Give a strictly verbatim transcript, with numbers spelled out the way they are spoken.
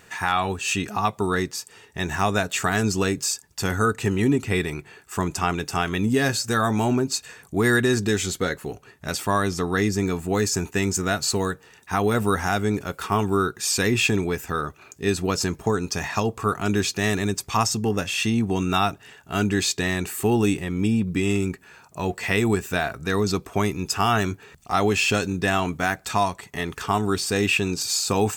how she operates and how that translates to her communicating from time to time. And yes, there are moments where it is disrespectful as far as the raising of voice and things of that sort. However, having a conversation with her is what's important to help her understand. And it's possible that she will not understand fully, and me being okay with that. There was a point in time I was shutting down back talk and conversations so